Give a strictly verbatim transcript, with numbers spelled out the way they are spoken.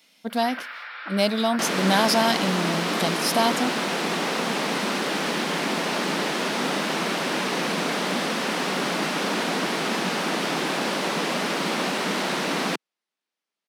Noordwijk in Nederland, de NASA in de Verenigde Staten.